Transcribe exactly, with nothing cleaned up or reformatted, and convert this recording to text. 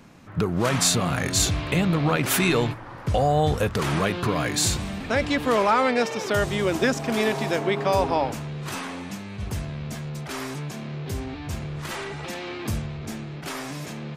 The right size and the right feel, all at the right price. Thank you for allowing us to serve you in this community that we call home.